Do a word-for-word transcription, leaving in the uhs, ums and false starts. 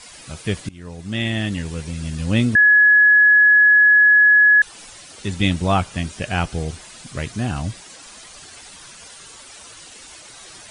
a fifty-year-old man, you're living in New England, is being blocked thanks to Apple right now.